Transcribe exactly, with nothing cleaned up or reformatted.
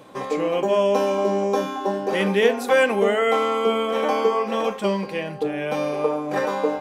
Trouble in this vain world, no tongue can tell.